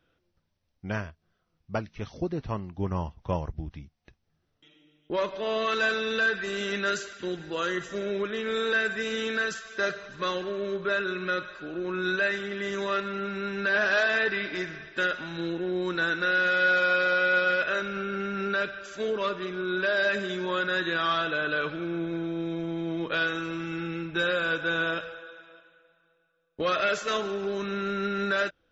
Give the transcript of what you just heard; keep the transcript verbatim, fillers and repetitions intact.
نه، بلکه خودتان گناهکار بودید. وقال الذين استضعفوا للذين استكبروا بل مكر الليل والنهار إذ تأمروننا أن نكفر بالله ونجعل له أندادا وأسروا الندامة.